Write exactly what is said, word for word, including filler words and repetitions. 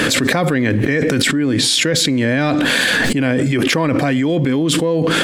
It's recovering a debt that's really stressing you out. You know, you're trying to pay your bills. Well,